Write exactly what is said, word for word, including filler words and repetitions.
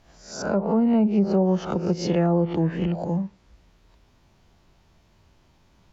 С какой ноги Золушка потеряла туфельку?